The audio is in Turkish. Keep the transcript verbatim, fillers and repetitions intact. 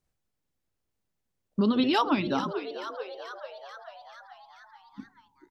Bunu biliyor muydun?